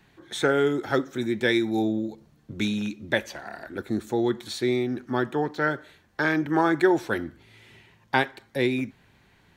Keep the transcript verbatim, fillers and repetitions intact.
So hopefully the day will be better. Looking forward to seeing my daughter and my girlfriend at a